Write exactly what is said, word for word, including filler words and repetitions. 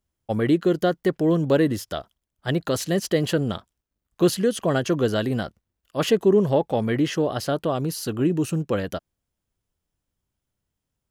Comedy करतात तें पळोवन बरें दिसता, आनी कसलेंच टॅन्शन ना, कसल्योच कोणाच्यो गजाली नात, अशें करून हो कॉमेडी शो आसा तो आमी सगळीं बसून पळयता.